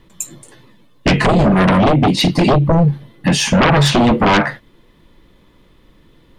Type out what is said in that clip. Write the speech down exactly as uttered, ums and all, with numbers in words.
Ik krige mar in lyn bytsje te iten en 's morgens sliepelik.